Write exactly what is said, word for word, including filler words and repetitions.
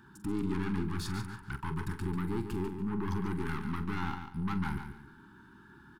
iria rĩa Naivasha na kwambata kĩrĩma gĩkĩ mũndũ ahũthagĩra mathaa mana.